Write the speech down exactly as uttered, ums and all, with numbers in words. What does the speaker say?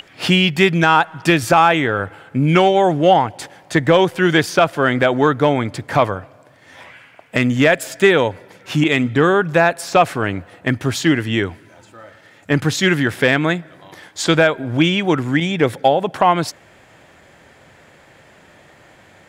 He did not desire nor want to go through this suffering that we're going to cover. And yet still, he endured that suffering in pursuit of you, That's right. in pursuit of your family, so that we would read of all the promises